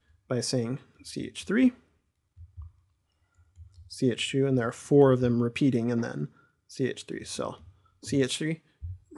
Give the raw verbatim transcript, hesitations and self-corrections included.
by saying C H three, C H two, and there are four of them repeating, and then C H three. So C H three,